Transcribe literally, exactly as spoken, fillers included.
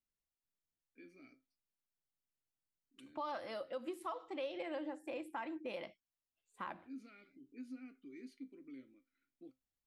Exato. Pô, eu, eu vi só o trailer, eu já sei a história inteira, sabe? Exato, exato. Esse que é o problema.